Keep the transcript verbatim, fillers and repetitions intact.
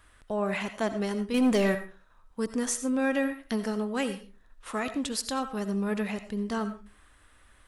Or had that man been there, witnessed the murder and gone away, frightened to stop where the murder had been done?